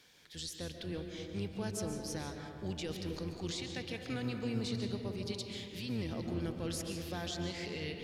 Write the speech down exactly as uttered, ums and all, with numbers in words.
którzy startują, nie płacą za udział w tym konkursie, tak jak, no nie boimy się tego powiedzieć, w innych ogólnopolskich ważnych